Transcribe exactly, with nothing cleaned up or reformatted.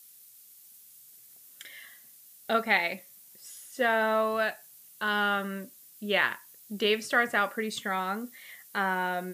Okay, so, um, yeah, Dave starts out pretty strong. Um,